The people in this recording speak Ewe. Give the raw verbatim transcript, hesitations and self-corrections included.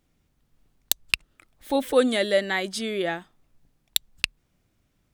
Fofonye le Nigeria.